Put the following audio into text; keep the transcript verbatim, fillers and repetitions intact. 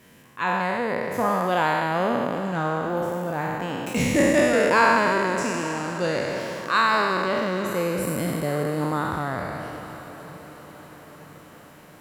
I from what I know, you know, well, what I think. I'm not cheating, but I would definitely say some infidelity on my part.